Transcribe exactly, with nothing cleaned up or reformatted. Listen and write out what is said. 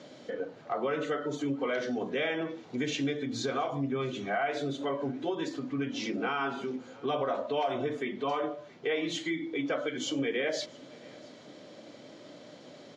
Agora a gente vai construir um colégio moderno, investimento de dezenove milhões de reais, uma escola com toda a estrutura de ginásio, laboratório, refeitório. É isso que Itaperiçu merece.